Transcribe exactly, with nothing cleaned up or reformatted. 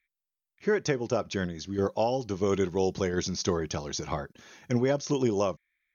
Here at Tabletop Journeys, we are all devoted role players and storytellers at heart, and we absolutely love